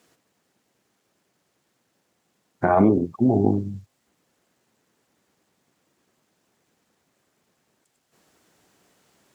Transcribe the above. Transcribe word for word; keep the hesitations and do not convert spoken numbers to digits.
Ah, muito bom.